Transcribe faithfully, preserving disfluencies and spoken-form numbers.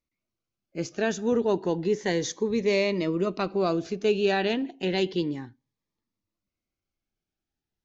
Estrasburgoko Giza Eskubideen Europako Auzitegiaren eraikina.